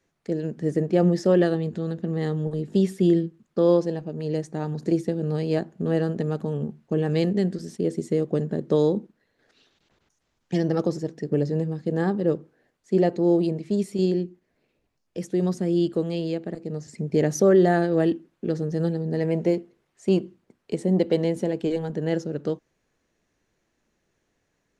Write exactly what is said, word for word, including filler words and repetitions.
que se sentía muy sola, también tuvo una enfermedad muy difícil, todos en la familia estábamos tristes, bueno, ella no era un tema con, con la mente, entonces ella sí se dio cuenta de todo, era un tema con sus articulaciones más que nada, pero sí la tuvo bien difícil, estuvimos ahí con ella para que no se sintiera sola, igual los ancianos lamentablemente sí, esa independencia la quieren mantener, sobre todo